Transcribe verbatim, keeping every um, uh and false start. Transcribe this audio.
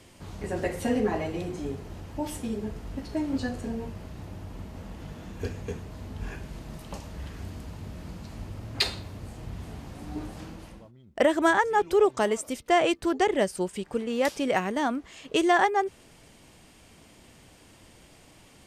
اذا بدك تسلم على ليدي بوس ايدها بتبين جنتلمان. رغم أن طرق الاستفتاء تدرس في كليات الإعلام إلا أن